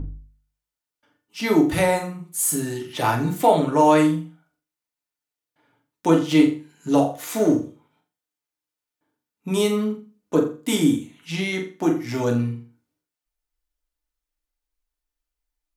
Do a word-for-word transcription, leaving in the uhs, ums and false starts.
照片自然放內，不亦樂乎。因不氐而不潤。